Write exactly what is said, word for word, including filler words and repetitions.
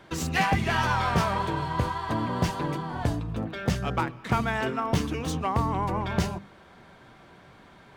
Scare y'all by coming on too strong.